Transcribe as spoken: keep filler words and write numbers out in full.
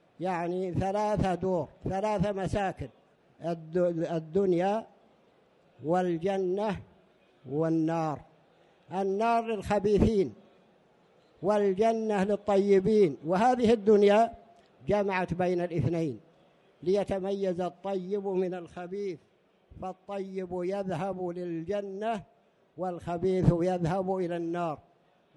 يعني ثلاثة دور، ثلاثة مساكن، الدنيا والجنة والنار. النار للخبيثين والجنة للطيبين. وهذه الدنيا جمعت بين الاثنين ليتميز الطيب من الخبيث، فالطيب يذهب للجنة والخبيث يذهب إلى النار.